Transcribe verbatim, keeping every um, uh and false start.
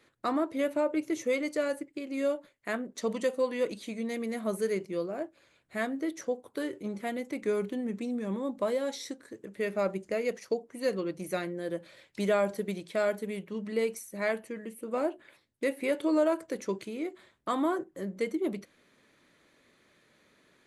Ama prefabrikte şöyle cazip geliyor. Hem çabucak oluyor, iki güne mi ne hazır ediyorlar. Hem de çok da internette gördün mü bilmiyorum ama bayağı şık prefabrikler yap. Çok güzel oluyor dizaynları. Bir artı bir, iki artı bir, dubleks her türlüsü var. Ve fiyat olarak da çok iyi. Ama e, dedim ya bir